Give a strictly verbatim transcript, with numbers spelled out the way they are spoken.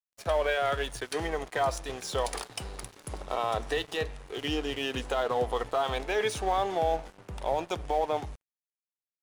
how they are. It's aluminum casting, so uh, they get really really tight over time. And there is one more on the bottom